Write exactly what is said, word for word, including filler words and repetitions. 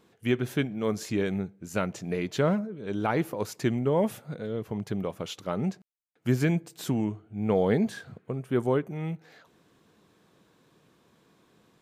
Wir befinden uns hier in Sand Nature, live aus Timmendorf, äh, vom Timmendorfer Strand. Wir sind zu neunt und wir wollten